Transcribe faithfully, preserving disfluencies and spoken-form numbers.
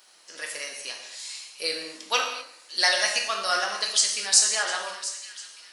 referencia. Eh, bueno, la verdad es que cuando hablamos de Josefina Soria hablamos de